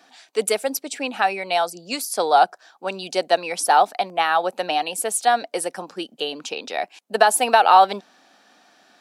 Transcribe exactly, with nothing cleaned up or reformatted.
The difference between how your nails used to look when you did them yourself and now with the Mani system is a complete game changer. The best thing about Olive and